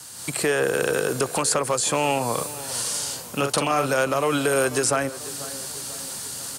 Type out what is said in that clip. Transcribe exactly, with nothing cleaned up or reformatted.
de conservation, notamment le rôle des